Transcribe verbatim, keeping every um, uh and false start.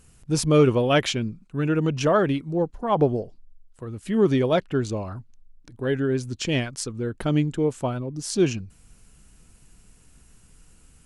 This mode of election rendered a majority more probable, for the fewer the electors are, the greater is the chance of their coming to a final decision.